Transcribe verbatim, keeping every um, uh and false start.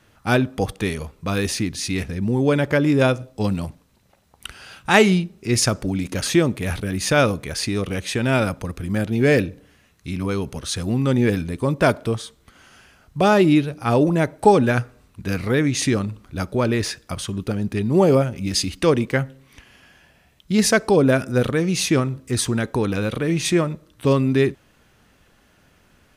al posteo. Va a decir si es de muy buena calidad o no. Ahí, esa publicación que has realizado, que ha sido reaccionada por primer nivel y luego por segundo nivel de contactos, va a ir a una cola de revisión, la cual es absolutamente nueva y es histórica. Y esa cola de revisión es una cola de revisión donde